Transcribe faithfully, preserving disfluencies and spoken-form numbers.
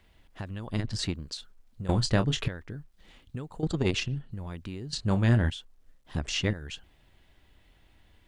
have no antecedents, no established character, no cultivation, no ideas, no manners, have shares.